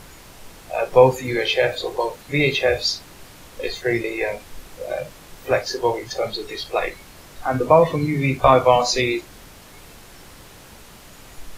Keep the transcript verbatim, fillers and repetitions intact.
uh, both U H Fs or both V H Fs. It's really uh, uh, flexible in terms of display. And the Baofeng U V five R C